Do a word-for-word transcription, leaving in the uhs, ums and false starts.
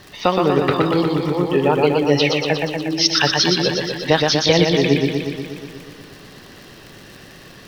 forme le premier niveau de l'organisation administrative verticale de l'État.